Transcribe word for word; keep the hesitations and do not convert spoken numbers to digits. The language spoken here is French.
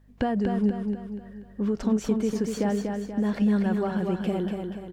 Pas de vous. Votre anxiété sociale n'a rien à voir avec elle.